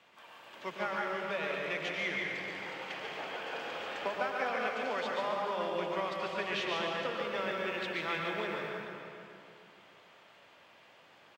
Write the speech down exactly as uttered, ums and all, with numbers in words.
for Paris-Roubaix next year. While back out on the course, Bob Roll would cross the finish line thirty-nine minutes behind the winner.